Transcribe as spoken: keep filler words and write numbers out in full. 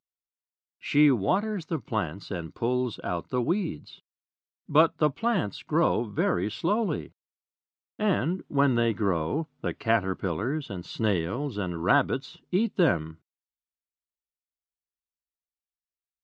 She waters the plants and pulls out the weeds, but the plants grow very slowly. And when they grow, the caterpillars and snails and rabbits eat them.